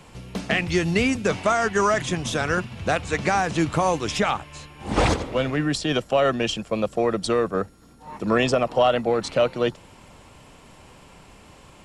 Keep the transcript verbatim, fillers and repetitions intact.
And you need the Fire Direction Center. That's the guys who call the shots. When we receive the fire mission from the Forward Observer, the Marines on the plotting boards calculate